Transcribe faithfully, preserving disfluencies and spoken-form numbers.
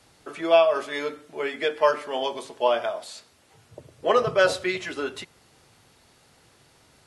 For a few hours where you get parts from a local supply house. One of the best features of the T